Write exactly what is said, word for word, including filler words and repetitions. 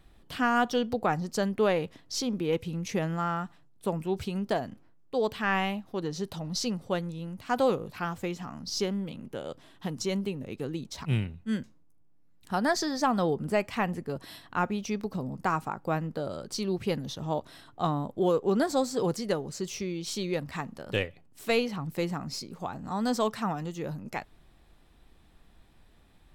它就是不管是针对性别平权啦、种族平等、堕胎或者是同性婚姻，它都有它非常鲜明的很坚定的一个立场。嗯嗯，好，那事实上呢，我们在看这个 R B G 不可能大法官的纪录片的时候，呃，我我那时候是我记得我是去戏院看的，对，非常非常喜欢，然后那时候看完就觉得很感